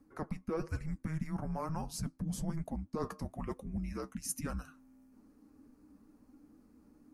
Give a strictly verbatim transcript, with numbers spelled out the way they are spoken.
La capital del Imperio romano se puso en contacto con la comunidad cristiana.